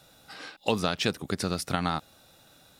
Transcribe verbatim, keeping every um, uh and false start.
Od začiatku, keď sa tá strana